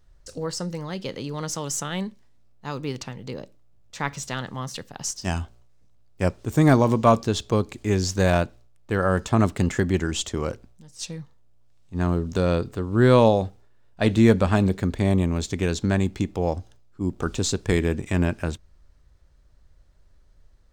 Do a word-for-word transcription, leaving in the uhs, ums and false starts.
or something like it that you want us all to sign, that would be the time to do it. Track us down at Monster Fest. Yeah. Yep. The thing I love about this book is that there are a ton of contributors to it. That's true. You know, the the real idea behind the companion was to get as many people who participated in it as